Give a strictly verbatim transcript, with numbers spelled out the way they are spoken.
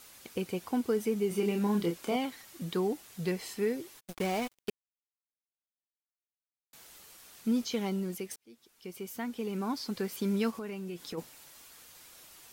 était composé des éléments de terre, d'eau, de feu, d'air et... Nichiren nous explique que ces cinq éléments sont aussi Myoho Renge Kyo.